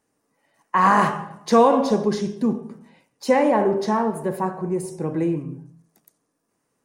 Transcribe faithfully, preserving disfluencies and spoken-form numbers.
Ah, tschontscha buca schitup, tgei ha lu tschals da far cun nies problem?